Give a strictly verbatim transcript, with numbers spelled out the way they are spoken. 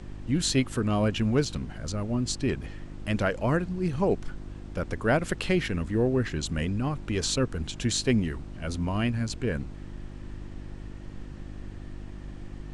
You seek for knowledge and wisdom, as I once did, and I ardently hope that the gratification of your wishes may not be a serpent to sting you, as mine has been.